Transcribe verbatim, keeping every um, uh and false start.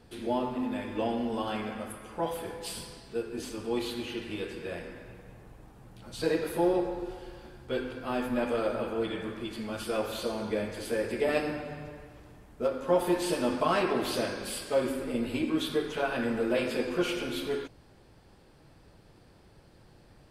One in a long line of prophets that is the voice we should hear today. I've said it before, but I've never avoided repeating myself, so I'm going to say it again. That prophets in a Bible sense, both in Hebrew scripture and in the later Christian scripture,